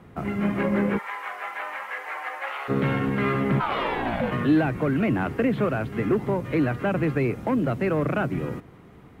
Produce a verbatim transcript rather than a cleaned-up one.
La Colmena, tres horas de lujo en las tardes de Onda Cero Radio.